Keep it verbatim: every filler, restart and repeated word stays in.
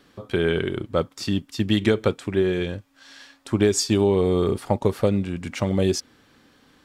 Et, bah, petit, petit big up à tous les, tous les S E O euh, francophones du, du Chiang Mai.